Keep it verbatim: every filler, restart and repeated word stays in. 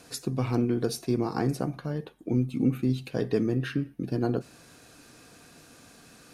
Die Texte behandeln das Thema Einsamkeit und die Unfähigkeit der Menschen, miteinander